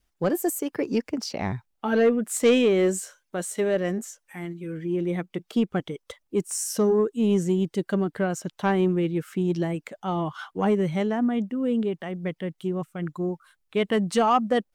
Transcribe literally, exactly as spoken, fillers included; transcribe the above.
What is a secret you can share? All I would say is perseverance, and you really have to keep at it. It's so easy to come across a time where you feel like, oh, why the hell am I doing it? I better give up and go get a job that